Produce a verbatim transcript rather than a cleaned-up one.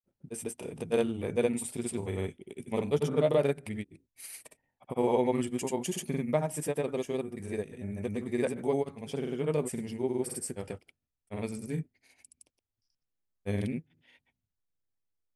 بس بس ده ده ده ده المستفز. تمنتاشر بقى بقى ده كبير. هو هو مش بيشوف، هو بيشوف من بعد ست ساعات يقدر شويه ضربة جزاء، يعني ضربة جزاء زي جوه تمنتاشر ياردة بس مش جوه وسط ست ساعات. فاهم قصدي؟ فاهمني؟